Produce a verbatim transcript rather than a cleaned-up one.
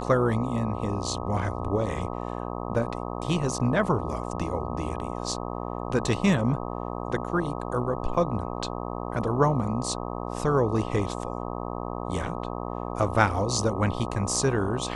declaring in his wild way that he has never loved the old deities, that to him the Greek are repugnant and the Romans thoroughly hateful, yet avows that when he considers